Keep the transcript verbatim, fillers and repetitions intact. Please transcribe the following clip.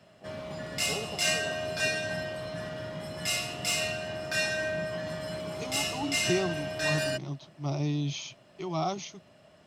Eu, eu entendo o argumento, mas eu acho